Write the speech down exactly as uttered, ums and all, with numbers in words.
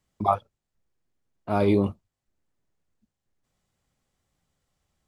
بعد- ايوه.